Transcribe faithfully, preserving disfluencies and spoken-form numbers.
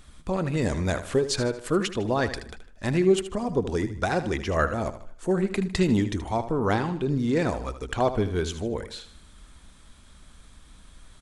Upon him that Fritz had first alighted, and he was probably badly jarred up, for he continued to hop around and yell at the top of his voice.